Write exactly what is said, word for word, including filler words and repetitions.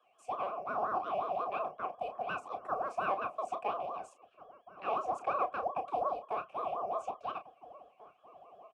la articulación como se habla física de ellos. A veces con la tan pequeñita que ni siquiera